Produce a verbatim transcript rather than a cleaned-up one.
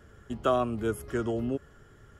いたんですけども、